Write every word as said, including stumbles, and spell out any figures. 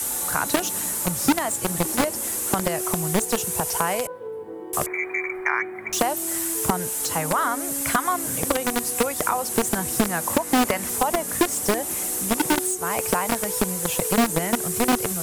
demokratisch und China ist eben regiert von der kommunistischen Partei. Chef von Taiwan kann man übrigens durchaus bis nach China gucken, denn vor der Küste liegen zwei kleinere chinesische Inseln und die sind eben